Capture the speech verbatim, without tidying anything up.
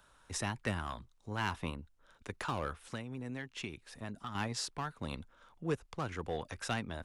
They sat down, laughing, the color flaming in their cheeks and eyes sparkling with pleasurable excitement.